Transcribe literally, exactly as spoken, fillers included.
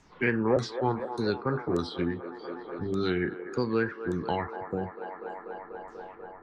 In response to the controversy, they published an article.